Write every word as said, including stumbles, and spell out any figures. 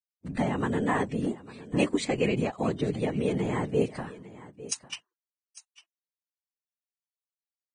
kaya mananathi nigucagiriria onjoria miena ya Thika.